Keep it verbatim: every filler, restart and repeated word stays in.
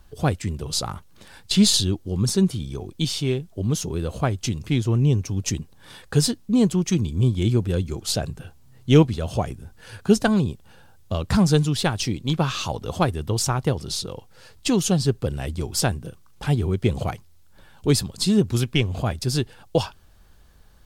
坏菌都杀。其实我们身体有一些我们所谓的坏菌，譬如说念珠菌，可是念珠菌里面也有比较友善的，也有比较坏的。可是当你呃抗生素下去，你把好的坏的都杀掉的时候，就算是本来友善的，它也会变坏。为什么？其实不是变坏，就是哇，